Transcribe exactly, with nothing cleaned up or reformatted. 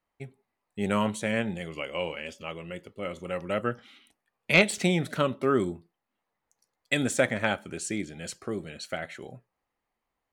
You know what I'm saying? And they was like, oh, Ant's not going to make the playoffs, whatever, whatever. Ant's teams come through in the second half of the season. It's proven. It's factual.